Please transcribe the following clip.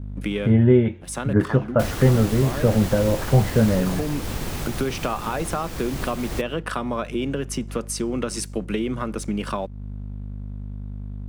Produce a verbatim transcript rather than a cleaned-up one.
Et les de surface rénovés seront alors fonctionnels. Und du hast da eins angetönt, gerade mit dieser Kamera eher die Situation, dass ich das Problem habe, dass meine Karte